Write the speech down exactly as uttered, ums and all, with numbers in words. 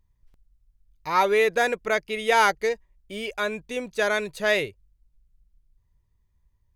आवेदन प्रक्रियाक ई अन्तिम चरण छै।